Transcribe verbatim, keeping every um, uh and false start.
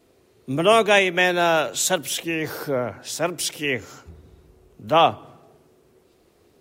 Mnoga imena srpskih, srpskih, da,